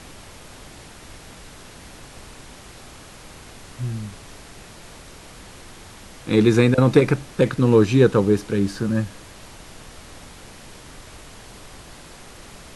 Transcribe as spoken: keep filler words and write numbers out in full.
Eles ainda não têm tecnologia, talvez, para isso, né?